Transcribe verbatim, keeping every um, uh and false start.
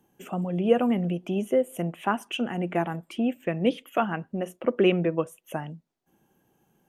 Formulierungen wie diese sind fast schon eine Garantie für nicht vorhandenes Problembewusstsein.